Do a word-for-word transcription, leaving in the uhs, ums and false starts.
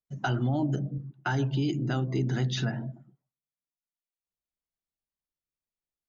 allemande Heike Daute-Drechsler.